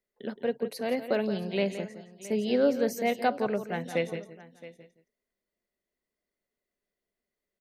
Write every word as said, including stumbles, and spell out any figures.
Los precursores fueron ingleses, seguidos de cerca por los franceses.